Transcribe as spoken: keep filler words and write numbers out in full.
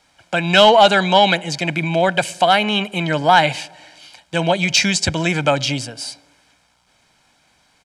But no other moment is going to be more defining in your life than what you choose to believe about Jesus.